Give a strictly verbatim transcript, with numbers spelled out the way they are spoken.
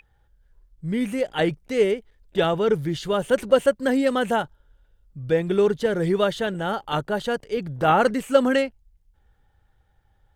मी जे ऐकतेय त्यावर विश्वासच बसत नाहीये माझा! बेंगलोरच्या रहिवाशांना आकाशात एक दार दिसलं म्हणे!